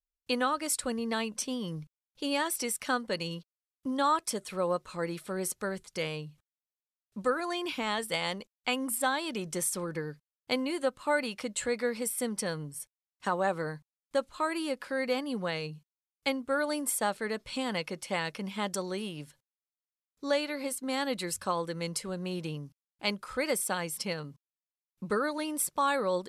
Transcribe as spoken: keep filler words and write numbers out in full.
In August twenty nineteen, he asked his company not to throw a party for his birthday. Berling has an anxiety disorder and knew the party could trigger his symptoms. However, the party occurred anyway, and Berling suffered a panic attack and had to leave. Later, his managers called him into a meeting and criticized him. Berling spiraled